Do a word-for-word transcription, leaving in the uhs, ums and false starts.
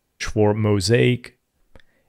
for Mosaic,